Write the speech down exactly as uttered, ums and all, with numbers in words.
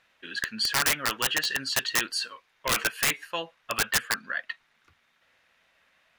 concerning religious institutes or the faithful of a different rite.